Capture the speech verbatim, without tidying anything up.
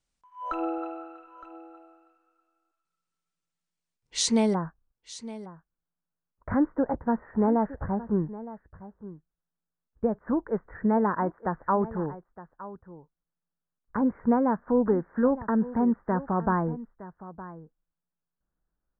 Schneller, schneller. Kannst du etwas schneller sprechen? Schneller sprechen. Der Zug ist schneller als das Auto. Ein schneller Vogel flog am Fenster vorbei.